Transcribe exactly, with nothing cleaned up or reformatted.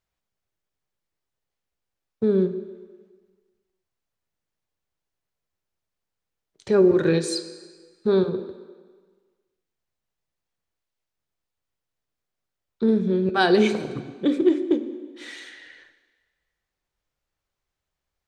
Mm, te aburres. Mm, ujú, vale.